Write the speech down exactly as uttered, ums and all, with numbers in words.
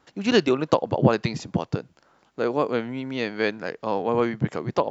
usually they only talk about what they think is important. Like what when me me and Van like oh why why we break up we talk